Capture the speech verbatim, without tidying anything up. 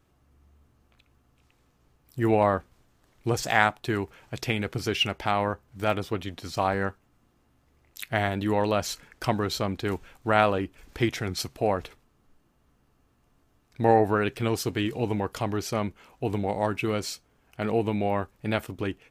You are less apt to attain a position of power, if that is what you desire. And you are less cumbersome to rally patron support. Moreover, it can also be all the more cumbersome, all the more arduous, and all the more ineffably